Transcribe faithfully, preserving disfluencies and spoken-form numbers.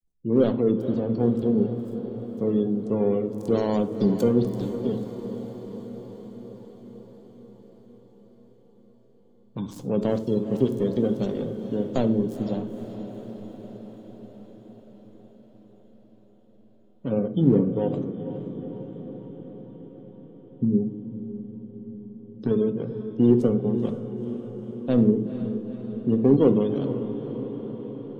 永远会提前通知你，所以就需要紧跟时事。啊，我倒是不是学这个专业，是半路出家。呃，一年多吧。嗯，对对对，第一份工作。那你你工作多久了？